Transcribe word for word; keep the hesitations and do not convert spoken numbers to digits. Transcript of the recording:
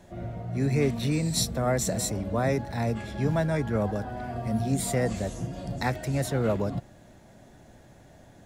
Yuhye Jin stars as a wide-eyed humanoid robot, and he said that acting as a robot